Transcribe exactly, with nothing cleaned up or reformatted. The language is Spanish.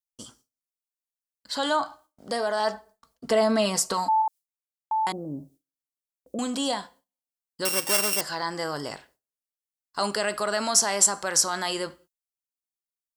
Solo, de verdad, créeme esto. Un día, los recuerdos dejarán de doler. Aunque recordemos a esa persona y de